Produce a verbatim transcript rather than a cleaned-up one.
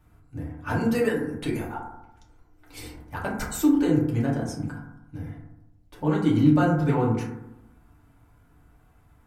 네, 안 되면 되게 하라. 약간 특수부대 느낌이 나지 않습니까? 네, 저는 이제 일반 부대원